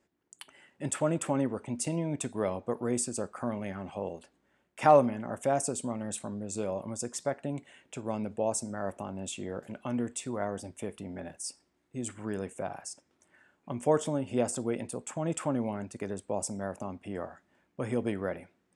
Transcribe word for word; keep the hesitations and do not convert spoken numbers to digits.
In twenty twenty, we're continuing to grow, but races are currently on hold. Kelemen, our fastest runner, is from Brazil and was expecting to run the Boston Marathon this year in under two hours and fifty minutes. He's really fast. Unfortunately, he has to wait until twenty twenty-one to get his Boston Marathon P R, but he'll be ready.